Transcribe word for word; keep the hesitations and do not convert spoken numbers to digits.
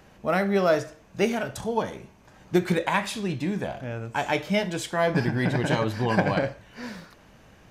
when I realized they had a toy that could actually do that. Yeah, I, I can't describe the degree to which I was blown away.